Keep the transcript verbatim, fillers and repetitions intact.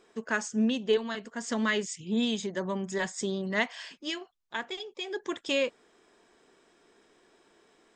educa me deu uma educação mais rígida, vamos dizer assim, né. E eu até entendo porque